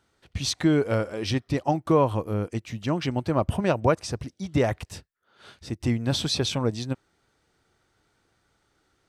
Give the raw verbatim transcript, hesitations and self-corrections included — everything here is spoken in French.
puisque euh, j'étais encore euh, étudiant, que j'ai monté ma première boîte qui s'appelait Ideact. C'était une association de la dix-neuvième